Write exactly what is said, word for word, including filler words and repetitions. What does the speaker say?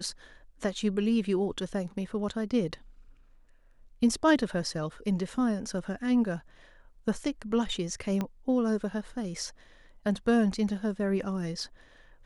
that you believe you ought to thank me for what I did." In spite of herself, in defiance of her anger, the thick blushes came all over her face, and burnt into her very eyes,